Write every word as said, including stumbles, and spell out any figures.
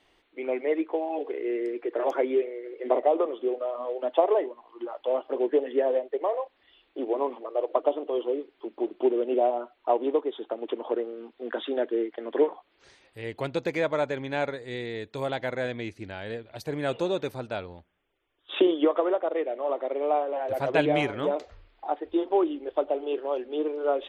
vino el médico que, que trabaja ahí en, en Baracaldo, nos dio una, una charla y bueno, la, todas las precauciones ya de antemano y bueno, nos mandaron para casa, entonces hoy pude venir a, a Oviedo, que se está mucho mejor en, en Casina que, que en otro lado. Eh, ¿Cuánto te queda para terminar eh, toda la carrera de medicina? ¿Has terminado todo o te falta algo? Sí, yo acabé la carrera, ¿no? La carrera la, la, la falta el M I R, ¿no? Hace tiempo y me falta el M I R, ¿no? El M I R, al